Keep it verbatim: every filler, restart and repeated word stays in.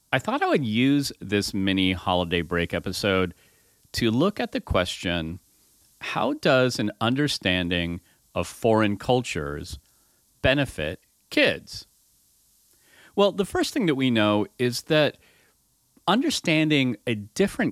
I thought I would use this mini holiday break episode to look at the question, how does an understanding of foreign cultures benefit kids? Well, the first thing that we know is that understanding a different